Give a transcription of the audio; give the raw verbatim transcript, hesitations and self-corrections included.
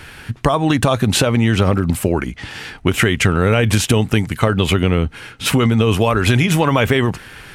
Probably talking seven years, one hundred forty with Trey Turner. And I just don't think the Cardinals are going to swim in those waters. And he's one of my favorite